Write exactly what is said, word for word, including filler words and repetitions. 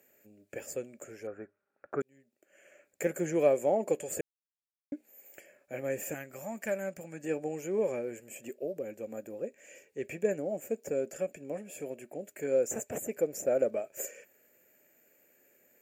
une personne que j'avais connue quelques jours avant, quand on s'est vu. Elle m'avait fait un grand câlin pour me dire bonjour. Je me suis dit, oh, bah, elle doit m'adorer. Et puis, ben non, en fait, très rapidement, je me suis rendu compte que ça se passait comme ça, là-bas.